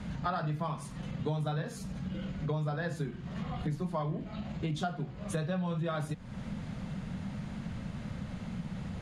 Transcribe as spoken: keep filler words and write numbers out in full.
À la défense, Gonzalez, Gonzalez, Christophe Arou et Chateau. Certains m'ont dit assez.